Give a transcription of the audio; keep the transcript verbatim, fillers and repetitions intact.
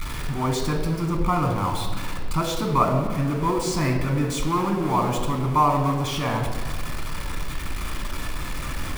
The boy stepped into the pilot house, touched a button, and the boat sank amid swirling waters toward the bottom of the shaft.